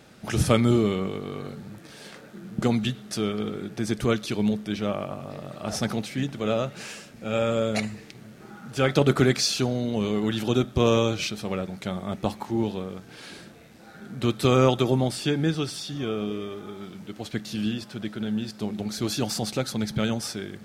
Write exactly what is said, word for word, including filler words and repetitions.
Donc le fameux euh, gambit euh, des étoiles qui remonte déjà à, à cinquante-huit, voilà. Euh, directeur de collection euh, au livre de poche, enfin voilà, donc un, un parcours euh, d'auteur, de romancier, mais aussi euh, de prospectiviste, d'économiste. Donc, donc c'est aussi en ce sens-là que son expérience est,